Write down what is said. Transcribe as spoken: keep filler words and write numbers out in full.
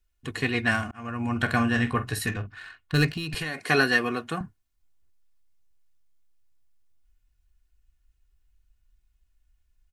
তো খেলি না, আমার মনটা কেমন জানি করতেছিল। তাহলে কি খে- খেলা যায় বলো তো?